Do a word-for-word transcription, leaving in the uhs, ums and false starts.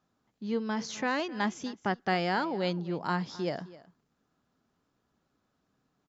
You must try Nasi Pattaya when you are here.